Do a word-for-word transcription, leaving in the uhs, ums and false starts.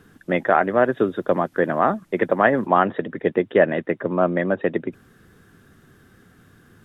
මේක අනිවාර්ය සුදුසුකමක් වෙනවා. ඒක තමයි මාන් සර්ටිෆිකේට් එක කියන්නේ. ඒත් එක්කම මෙම සර්ටිෆිකේට්